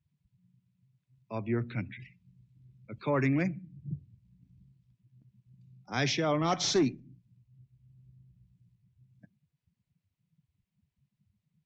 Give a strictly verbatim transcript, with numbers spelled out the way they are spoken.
of your country. Accordingly, I shall not seek